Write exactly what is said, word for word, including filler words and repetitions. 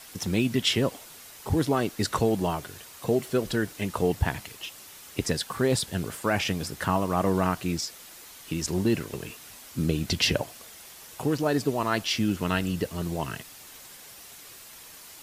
It's made to chill. Coors Light is cold lagered, cold filtered, and cold packaged. It's as crisp and refreshing as the Colorado Rockies. It is literally made to chill. Coors Light is the one I choose when I need to unwind.